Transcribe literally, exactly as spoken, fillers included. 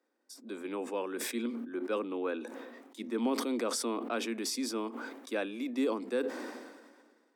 de venir voir le film Le Père Noël, qui démontre un garçon âgé de six ans qui a l'idée en tête